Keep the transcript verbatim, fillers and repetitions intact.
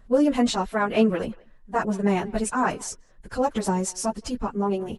William Henshaw frowned angrily. That was the man, but his eyes, the collector's eyes, sought the teapot longingly.